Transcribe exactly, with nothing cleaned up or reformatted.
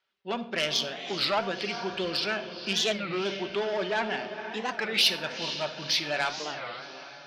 L'empresa usava tricotosa i gènere de cotó o llana, i va créixer de forma considerable.